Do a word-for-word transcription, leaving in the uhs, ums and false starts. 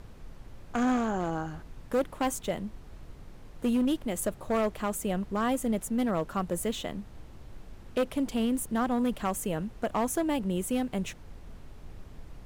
Ah, good question. The uniqueness of coral calcium lies in its mineral composition. It contains not only calcium but also magnesium and tr-